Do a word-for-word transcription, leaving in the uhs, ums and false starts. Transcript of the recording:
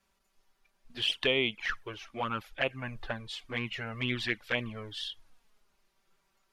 The stage was one of Edmonton's major music venues.